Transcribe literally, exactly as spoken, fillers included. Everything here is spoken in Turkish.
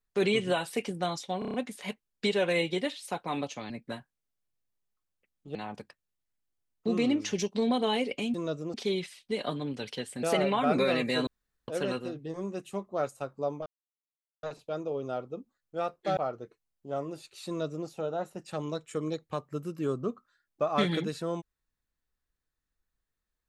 Böyle Hı hı. yediden sekizden sonra biz hep bir araya gelir saklambaç oynardık. oynardık. Bu benim Hmm. çocukluğuma dair en Senin adını keyifli anımdır kesin. Senin ya var mı ben de böyle bir anım hatır evet hatırladığın? e, benim de çok var saklambaç, ben de oynardım ve hatta yapardık. Yanlış kişinin adını söylerse çamlak çömlek patladı diyorduk. Ve Hı hı. arkadaşımın